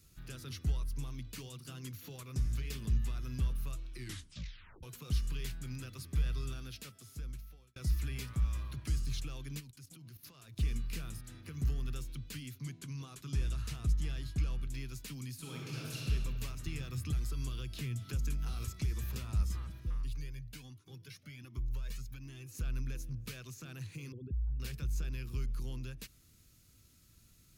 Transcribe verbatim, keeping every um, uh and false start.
Dass ein Sportsmann mit Goldrang ihn fordern will und weil ein Opfer ist. Volk verspricht, nimm nicht das Battle an, anstatt dass er mit Vollgas flieht. Du bist nicht schlau genug, dass du Gefahr erkennen kannst. Kein Wunder, dass du Beef mit dem Mathelehrer hast. Ja, ich glaube dir, dass du nicht so ein Klassenstreber warst. Ja, das langsamere Kind, das den Alleskleber fraß. Ich nenne ihn dumm und der Spinner beweist es, wenn er in seinem letzten Battle seine Hinrunde einreicht als seine Rückrunde.